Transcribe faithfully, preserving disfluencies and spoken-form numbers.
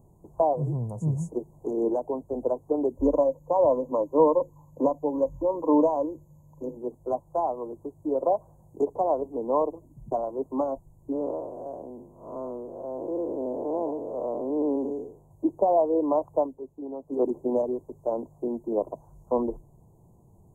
Uh-huh, así es. Este, la concentración de tierra es cada vez mayor, la población rural, que es desplazado de sus tierras, es cada vez menor, cada vez más, y cada vez más campesinos y originarios están sin tierra, son